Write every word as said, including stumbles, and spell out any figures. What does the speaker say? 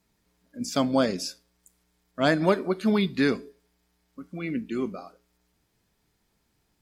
in some ways. Right? And what, what can we do? What can we even do about it?